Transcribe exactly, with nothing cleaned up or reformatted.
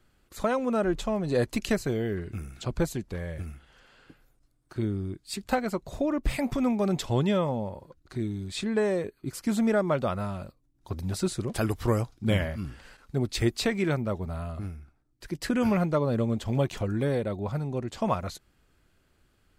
서양 문화를 처음 이제 에티켓을 음. 접했을 때, 음. 그, 식탁에서 코를 팽 푸는 거는 전혀, 그, 실례, 익스큐즈미란 말도 안 하거든요, 스스로. 잘도 풀어요? 네. 음. 근데 뭐, 재채기를 한다거나, 음. 특히 트름을 한다거나 이런 건 정말 결례라고 하는 거를 처음 알았어요.